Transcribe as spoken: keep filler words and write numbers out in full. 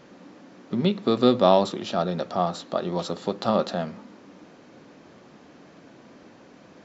we made verbal vows to each other in the past but it was a futile attempt